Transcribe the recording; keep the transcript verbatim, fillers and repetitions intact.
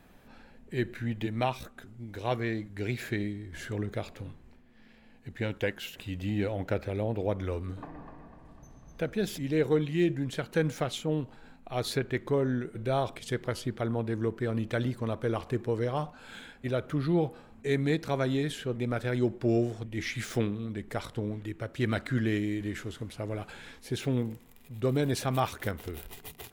et puis des marques gravées, griffées sur le carton. Et puis un texte qui dit en catalan « Droits de l'homme ». Tapies, il est relié d'une certaine façon à cette école d'art qui s'est principalement développée en Italie, qu'on appelle Arte Povera. Il a toujours aimé travailler sur des matériaux pauvres, des chiffons, des cartons, des papiers maculés, des choses comme ça. Voilà. C'est son domaine et sa marque un peu.